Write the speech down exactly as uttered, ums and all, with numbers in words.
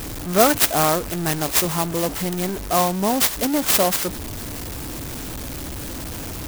Words are, in my not so humble opinion, almost inexhaustible